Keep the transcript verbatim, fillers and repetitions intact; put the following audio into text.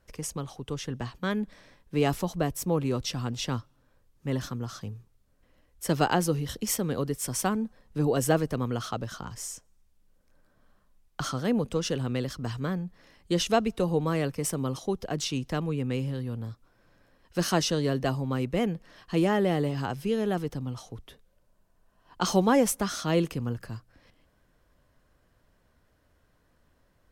כס מלכותו של בהמן, ויהפוך בעצמו להיות שהנשה, מלך המלכים. צוואה זו הכעיסה מאוד את ששן, והוא עזב את הממלכה בכעס. אחרי מותו של המלך בהמן, ישבה ביתו הומאי על כס המלכות עד שיתמו ימי הריונה. וכאשר ילדה הומאי בן, היה עליה להעביר אליו את המלכות. אך הומאי עשתה חיל כמלכה.